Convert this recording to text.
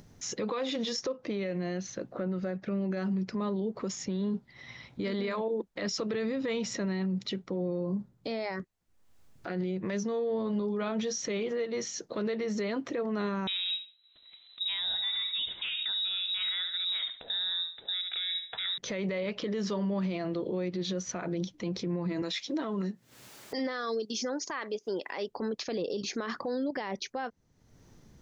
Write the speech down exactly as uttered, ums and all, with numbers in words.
Eu gosto de distopia, né? Essa- Quando vai pra um lugar muito maluco, assim. E ali é, Uhum. o, é sobrevivência, né? Tipo, É, ali. Mas no, no round seis eles, quando eles entram na. Que a ideia é que eles vão morrendo, ou eles já sabem que tem que ir morrendo. Acho que não, né? não, eles não sabem, assim. Aí, como eu te falei, eles marcam um lugar, tipo, ah,